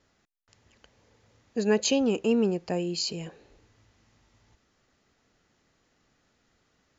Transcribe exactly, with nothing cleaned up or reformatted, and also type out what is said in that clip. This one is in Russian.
значение имени таисия